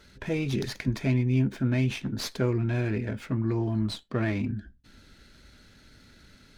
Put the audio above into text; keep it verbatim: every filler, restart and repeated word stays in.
pages containing the information stolen earlier from Lorne's brain.